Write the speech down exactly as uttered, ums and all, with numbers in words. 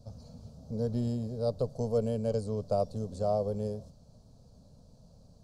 Недооатоккувани на резултати обжалване.